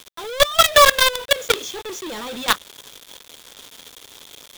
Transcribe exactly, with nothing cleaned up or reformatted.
โอ้โนโนเป็นสีเชื่อเป็นสีอะไรดีอะ